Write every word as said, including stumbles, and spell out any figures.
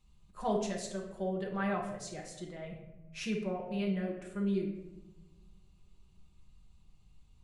Colchester called at my office yesterday. She brought me a note from you.